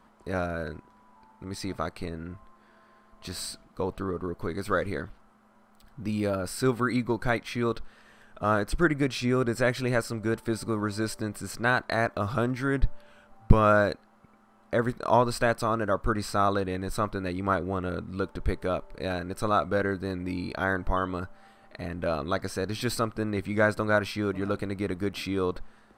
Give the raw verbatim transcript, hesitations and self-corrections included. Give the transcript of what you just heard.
Uh, let me see if I can just go through it real quick. It's right here. The uh, Silver Eagle Kite Shield. Uh, it's a pretty good shield. It actually has some good physical resistance. It's not at a hundred, but every all the stats on it are pretty solid, and it's something that you might want to look to pick up. And it's a lot better than the Iron Parma. And um, like I said, it's just something, if you guys don't got a shield, you're looking to get a good shield,